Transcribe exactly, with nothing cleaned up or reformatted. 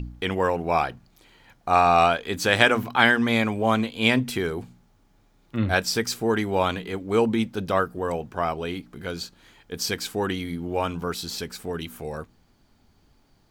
in worldwide. Uh, it's ahead of Iron Man one and two mm. at six forty-one. It will beat The Dark World probably because it's six forty-one versus six forty-four.